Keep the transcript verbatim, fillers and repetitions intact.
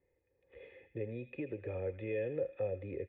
Deníky The Guardian a The